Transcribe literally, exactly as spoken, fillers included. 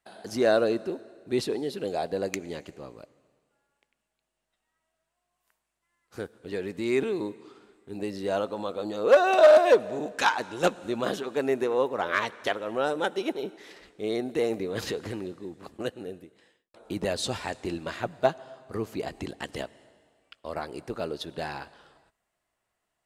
ziarah itu besoknya sudah nggak ada lagi penyakit wabak. Jadi tiru, nanti ziarah ke makamnya, weh buka, lep dimasukkan nanti, oh kurang ajar kan mati gini, ente yang dimasukkan ke kuburan nanti. Idza sahhatil mahabbah rufi'atil adab. Orang itu kalau sudah